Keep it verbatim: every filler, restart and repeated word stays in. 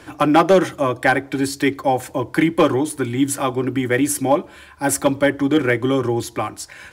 Another uh, characteristic of a creeper rose, the leaves are going to be very small as compared to the regular rose plants.